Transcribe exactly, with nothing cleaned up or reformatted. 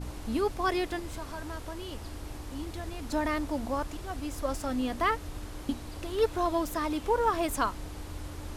यो पर्यटन सहरमा पनि इन्टरनेट जडानको गति र विश्वसनीयता निकै प्रभावशाली पो रहेछ।